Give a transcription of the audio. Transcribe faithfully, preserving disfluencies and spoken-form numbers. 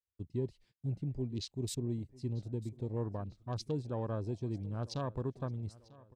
În timpul discursului ținut de Victor Orban. Astăzi, la ora zece dimineața, a apărut la Ministrul